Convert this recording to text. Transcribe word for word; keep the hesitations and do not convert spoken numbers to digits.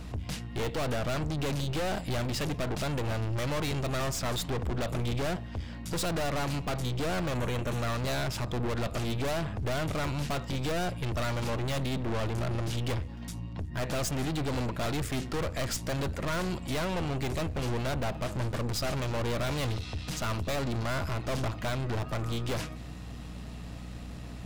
yaitu ada RAM tiga giga yang bisa dipadukan dengan memori internal seratus dua puluh delapan giga, terus ada RAM empat giga, memori internalnya seratus dua puluh delapan giga, dan RAM empat giga, internal memorinya di dua ratus lima puluh enam giga. Itel sendiri juga membekali fitur Extended RAM yang memungkinkan pengguna dapat memperbesar memori RAM-nya nih sampai lima atau bahkan delapan giga.